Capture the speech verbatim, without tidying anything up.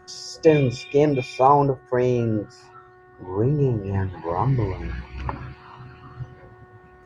Distance came the sound of trains ringing and rumbling.